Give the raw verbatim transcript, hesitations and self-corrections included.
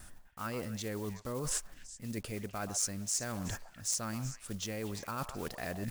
I and J were both indicated by the same sound. A sign for J was afterward added